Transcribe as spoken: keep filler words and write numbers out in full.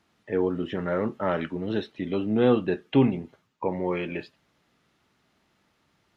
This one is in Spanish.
Evolucionaron a algunos estilos nuevos de tuning, como el estilo St.